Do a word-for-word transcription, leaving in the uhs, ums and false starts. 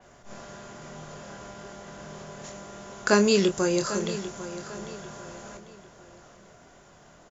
камиле поехали